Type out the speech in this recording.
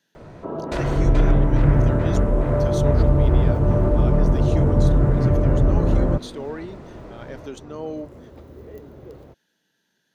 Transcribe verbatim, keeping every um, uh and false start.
The human element, if there is one, to social media uh, is the human stories. If there's no human story, uh, if there's no